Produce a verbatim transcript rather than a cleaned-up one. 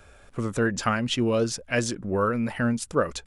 For the third time she was, as it were, in the heron's throat.